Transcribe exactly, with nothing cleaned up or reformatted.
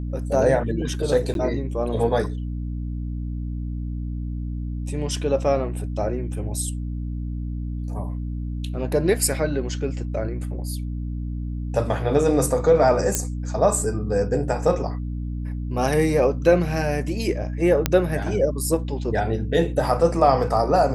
فده التعليم في يعمل مشكلة في مشاكل التعليم ايه فعلا في مصر. قانونيه. في مشكلة فعلا في التعليم في مصر. اه. أنا كان نفسي أحل مشكلة التعليم في مصر. طب ما احنا لازم نستقر على اسم، خلاص البنت هتطلع. ما هي قدامها دقيقة، هي قدامها يعني دقيقة بالظبط وتطلع. يعني البنت هتطلع متعلقه